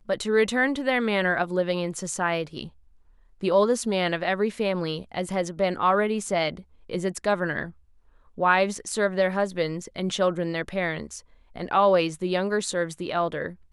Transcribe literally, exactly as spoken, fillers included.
But to return to their manner of living in society. The oldest man of every family, as has been already said, is its governor. Wives serve their husbands, and children their parents, and always the younger serves the elder.